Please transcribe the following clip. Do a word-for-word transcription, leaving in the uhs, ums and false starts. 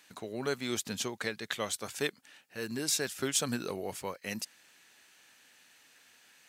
Coronavirus, den såkaldte cluster fem, havde nedsat følsomhed over for anti